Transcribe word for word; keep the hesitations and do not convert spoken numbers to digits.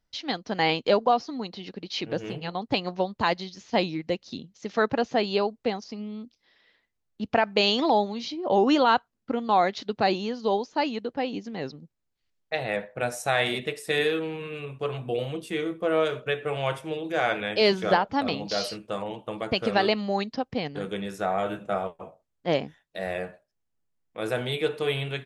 investimento, né? Eu gosto muito de Curitiba, assim, Uhum. eu não tenho vontade de sair daqui. Se for pra sair, eu penso em ir pra bem longe, ou ir lá pro norte do país, ou sair do país mesmo. É, pra sair tem que ser um, por um bom motivo e pra, pra ir pra um ótimo lugar, né? Que já tá num lugar Exatamente. assim tão, tão Tem que valer bacana, muito a pena. organizado e tal. É. É, mas amiga, eu tô indo